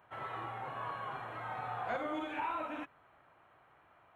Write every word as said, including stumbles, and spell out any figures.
En we moeten